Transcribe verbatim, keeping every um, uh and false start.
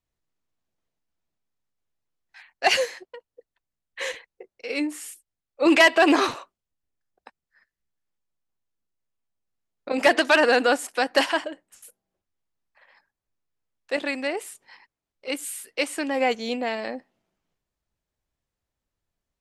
Es un gato, no. Un gato para dar dos patas. ¿Te rindes? Es, es una gallina.